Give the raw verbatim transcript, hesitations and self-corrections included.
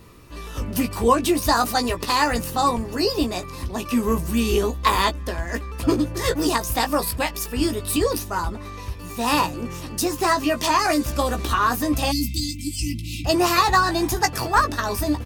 Record yourself on your parents' phone reading it like you're a real actor. We have several scripts for you to choose from. Then, just have your parents go to Paws and Tails dot org and head on into the clubhouse and